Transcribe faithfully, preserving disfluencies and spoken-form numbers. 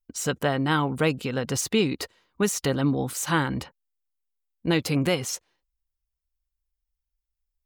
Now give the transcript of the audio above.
of their now regular dispute was still in Wolf's hand. Noting this,